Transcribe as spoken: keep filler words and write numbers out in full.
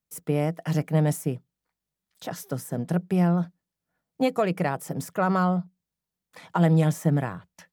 zpět a řekneme si, často jsem trpěl, několikrát jsem zklamal, ale měl jsem rád.